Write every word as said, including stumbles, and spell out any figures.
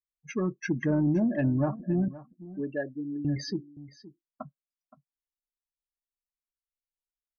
Tortugunya and Rahma Wedadinasi.